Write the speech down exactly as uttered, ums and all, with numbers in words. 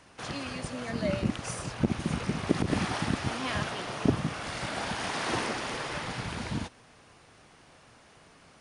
You're using your legs. I'm happy.